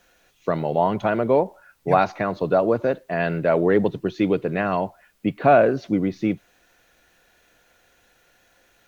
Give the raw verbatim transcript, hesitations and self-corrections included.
from a long time ago. Yep. Last council dealt with it, and uh, we're able to proceed with it now because we received